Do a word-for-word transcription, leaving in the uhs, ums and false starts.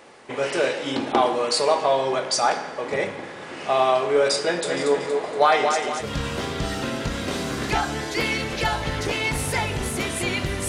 Inverter in our solar power website, okay? Uh, we will explain to you why it's different.